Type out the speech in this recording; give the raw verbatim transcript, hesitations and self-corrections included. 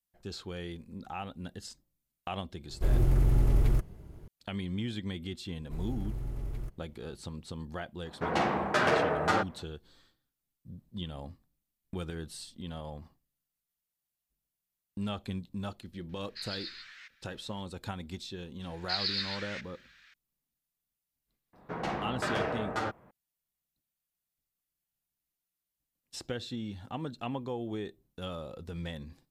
this way. I don't, it's, I don't think it's that. I mean, music may get you in the mood. Like uh, some, some rap lyrics may get you in the mood to, you know, whether it's, you know, Knuck and Knuck if you're buck type type songs that kind of get you, you know, rowdy and all that. But honestly, I think, especially, I'm gonna I'm gonna go with uh, the men.